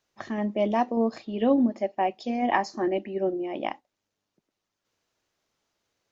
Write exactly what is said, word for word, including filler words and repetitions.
لبخند به لب و خیره و متفکر از خانه بیرون میآید